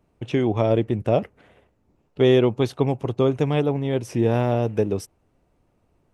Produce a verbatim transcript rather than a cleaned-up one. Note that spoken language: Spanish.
mucho dibujar y pintar, pero pues como por todo el tema de la universidad, de los